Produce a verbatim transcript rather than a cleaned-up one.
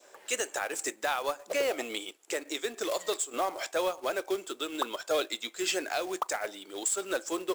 كده انت عرفت الدعوة جاية من مين. كان ايفنت لأفضل صناع محتوى وانا كنت ضمن المحتوى الإديوكيشن او التعليمي. وصلنا الفندق